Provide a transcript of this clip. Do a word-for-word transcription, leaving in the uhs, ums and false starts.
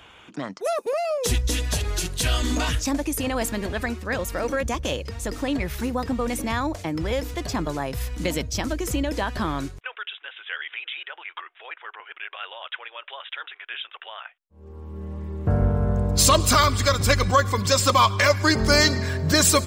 Chumba Casino has been delivering thrills for over a decade. So claim your free welcome bonus now and live the Chumba life. Visit Chumba Casino dot com. No purchase necessary. V G W Group. Void where prohibited by law. twenty-one plus. Terms and conditions apply. Sometimes you got to take a break from just about everything. Disappear.